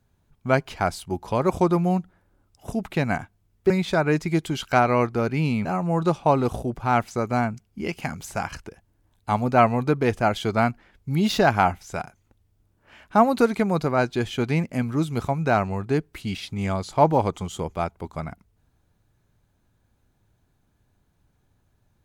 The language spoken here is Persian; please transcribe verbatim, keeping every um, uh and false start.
و کسب و کار خودمون خوب که نه. به این شرایطی که توش قرار داریم در مورد حال خوب حرف زدن یکم سخته، اما در مورد بهتر شدن میشه حرف زد. همونطوری که متوجه شدین امروز میخوام در مورد پیش نیازها باهاتون صحبت بکنم.